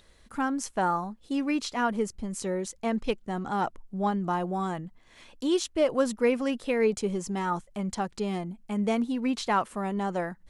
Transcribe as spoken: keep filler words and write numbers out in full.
Crumbs fell, he reached out his pincers and picked them up one by one. Each bit was gravely carried to his mouth and tucked in, and then he reached out for another.